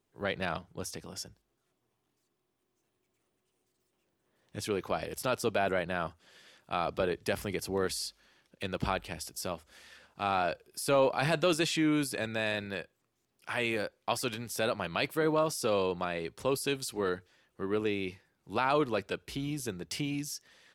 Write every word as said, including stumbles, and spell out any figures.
right now. Let's take a listen. It's really quiet. It's not so bad right now, uh, but it definitely gets worse in the podcast itself. Uh, so I had those issues, and then I uh, also didn't set up my mic very well, so my plosives were were really loud, like the P's and the T's.